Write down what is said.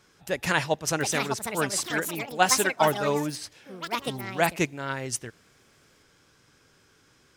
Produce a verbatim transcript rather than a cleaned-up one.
to kind of help us understand what does poor in spirit mean. Blessed are those who recognize their